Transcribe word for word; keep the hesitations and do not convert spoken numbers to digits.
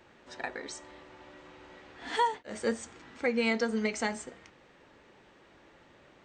subscribers. This is freaking, it doesn't make sense.